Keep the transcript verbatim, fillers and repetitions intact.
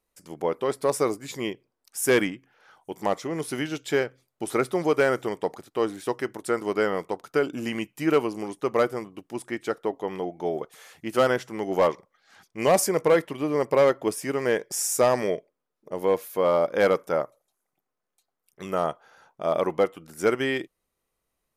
двубоя. Тоест това са различни серии от мачове, но се вижда, че посредством владеенето на топката, т.е. високия процент владеене на топката, лимитира възможността Брайтън да допуска и чак толкова много голове. И това е нещо много важно. Но аз си направих труда да направя класиране само в а, ерата на а, Роберто Де Зерби.